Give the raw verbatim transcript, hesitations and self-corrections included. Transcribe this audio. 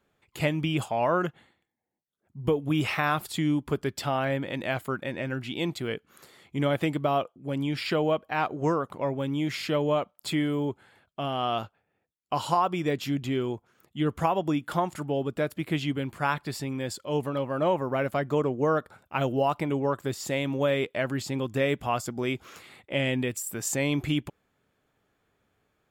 can be hard, but we have to put the time and effort and energy into it. You know, I think about when you show up at work or when you show up to uh, a hobby that you do, you're probably comfortable, but that's because you've been practicing this over and over and over, right? If I go to work, I walk into work the same way every single day, possibly, and it's the same people